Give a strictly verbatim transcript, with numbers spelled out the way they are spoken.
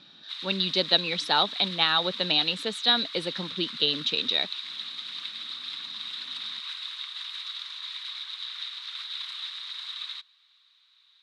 when you did them yourself, and now with the Mani system is a complete game changer.